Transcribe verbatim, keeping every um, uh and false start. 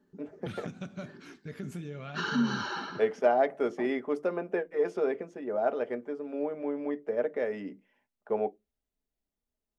Déjense llevar. Pero... Exacto, sí, justamente eso, déjense llevar. La gente es muy, muy, muy terca y como